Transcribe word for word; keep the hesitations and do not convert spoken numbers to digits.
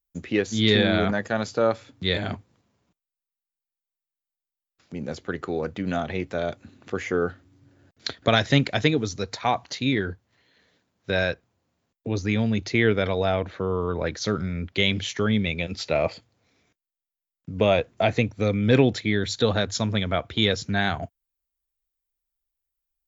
and P S two yeah. and that kind of stuff. Yeah. I mean, that's pretty cool. I do not hate that for sure. But I think I think it was the top tier that was the only tier that allowed for like certain game streaming and stuff. But I think the middle tier still had something about P S Now.